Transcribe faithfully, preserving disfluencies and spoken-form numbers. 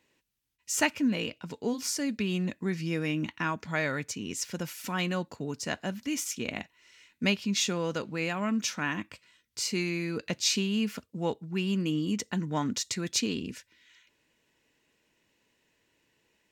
Secondly, I've also been reviewing our priorities for the final quarter of this year, making sure that we are on track to achieve what we need and want to achieve.